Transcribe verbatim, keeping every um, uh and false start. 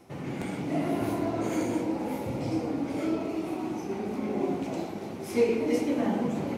Sí, es que me